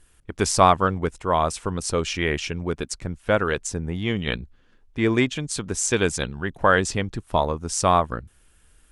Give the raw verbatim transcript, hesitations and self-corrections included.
If the sovereign withdraws from association with its confederates in the Union, the allegiance of the citizen requires him to follow the sovereign.